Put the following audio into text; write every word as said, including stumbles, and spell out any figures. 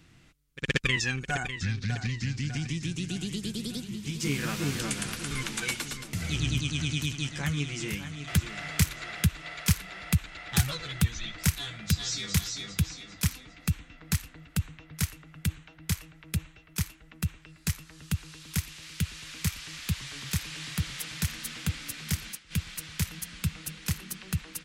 Presenta D J Rada I Kanye D J. Another music and zero.